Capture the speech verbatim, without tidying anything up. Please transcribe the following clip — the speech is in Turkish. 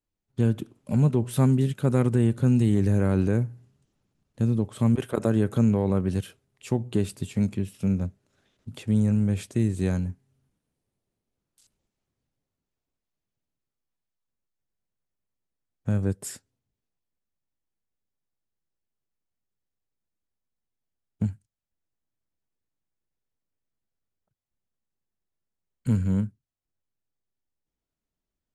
Ya, d- ama doksan bir kadar da yakın değil herhalde. Ya da doksan bir kadar yakın da olabilir. Çok geçti çünkü üstünden. iki bin yirmi beşteyiz yani. Evet. Hı hı. Hı.